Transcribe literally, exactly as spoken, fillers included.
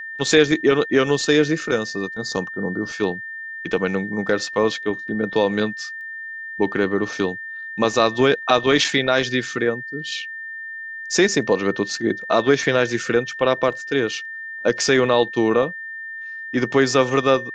Não sei as di- eu, não- eu não sei as diferenças, atenção, porque eu não vi o filme. E também não, não quero spoilers que eu eventualmente vou querer ver o filme. Mas há dois, há dois finais diferentes. Sim, sim, podes ver tudo seguido. Há dois finais diferentes para a parte três. A que saiu na altura e depois a verdade,